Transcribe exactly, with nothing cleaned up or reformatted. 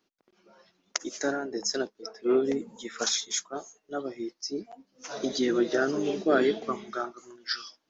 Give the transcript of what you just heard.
itara ndetse na peteroli byifashishwa n'abahetsi igihe bajyana umurwayi kwa muganga mu ijoro